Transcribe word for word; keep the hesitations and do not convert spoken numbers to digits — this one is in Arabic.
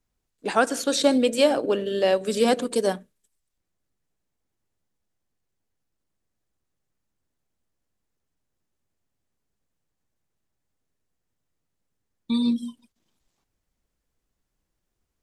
لحوارات السوشيال ميديا والفيديوهات وكده. مم.